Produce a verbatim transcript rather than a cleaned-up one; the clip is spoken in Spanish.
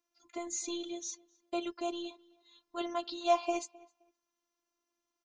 utensilios, peluquería o el maquillaje estético.